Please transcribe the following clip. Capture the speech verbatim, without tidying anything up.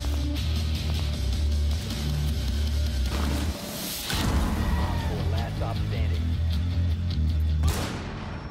Last stop standing.